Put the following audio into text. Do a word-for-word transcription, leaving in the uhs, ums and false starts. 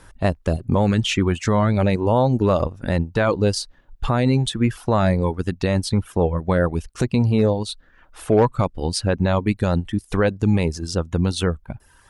At that moment she was drawing on a long glove and doubtless pining to be flying over the dancing floor where, with clicking heels, four couples had now begun to thread the mazes of the mazurka.